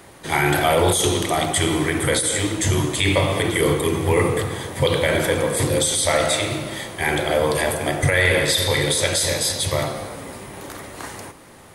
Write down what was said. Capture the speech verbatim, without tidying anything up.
And I also would like to request you to keep up with your good work for the benefit of the society, and I will have my prayers for your success as well.